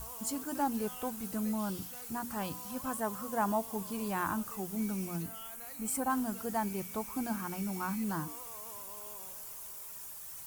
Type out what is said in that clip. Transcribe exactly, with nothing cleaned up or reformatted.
मोनसे गोदान लेपटप बिदोंमोन, नाथाय हेफाजाब होग्रा मावख'गिरिया आंखौ बुंदोंमोन बिसोर आंनो गोदान लेपटप होनो हानाय नङा होनना।